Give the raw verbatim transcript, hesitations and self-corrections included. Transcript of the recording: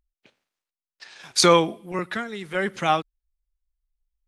So we're currently very proud